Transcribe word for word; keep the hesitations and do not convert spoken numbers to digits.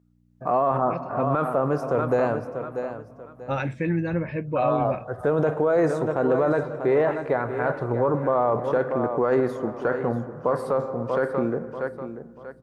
اه ه- همام في امستردام. اه الفيلم ده انا بحبه قوي اه بقى. الفيلم ده كويس، وخلي بالك بيحكي عن حياة الغربة بشكل كويس وبشكل مبسط وبشكل